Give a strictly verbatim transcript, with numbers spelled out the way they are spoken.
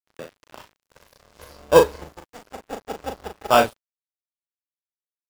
Oh, five.